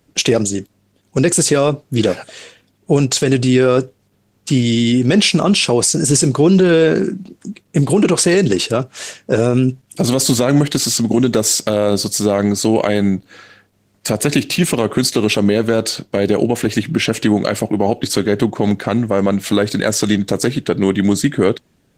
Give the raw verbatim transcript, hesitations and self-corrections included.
sterben sie. Und nächstes Jahr wieder. Und wenn du dir die Menschen anschaust, dann ist es im Grunde, im Grunde doch sehr ähnlich. Ja? Ähm, also was du sagen möchtest, ist im Grunde, dass äh, sozusagen so ein tatsächlich tieferer künstlerischer Mehrwert bei der oberflächlichen Beschäftigung einfach überhaupt nicht zur Geltung kommen kann, weil man vielleicht in erster Linie tatsächlich dann nur die Musik hört